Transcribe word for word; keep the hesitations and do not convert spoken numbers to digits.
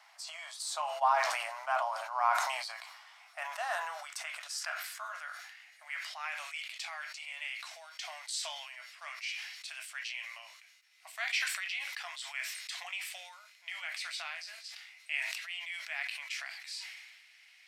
It's used so widely in metal and in rock music. And then we take it a step further, and we apply the lead guitar D N A chord tone soloing approach to the Phrygian mode. A Fractured Phrygian comes with twenty-four new exercises and three new backing tracks.